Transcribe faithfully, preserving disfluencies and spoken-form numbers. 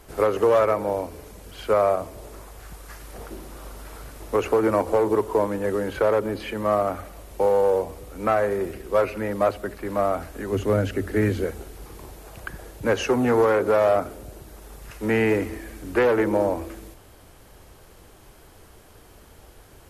Razgovaramo sa gospodinom Holbrookom i njegovim saradnicima o najvažnijim aspektima jugoslovenske krize. Nesumnjivo je da mi delimo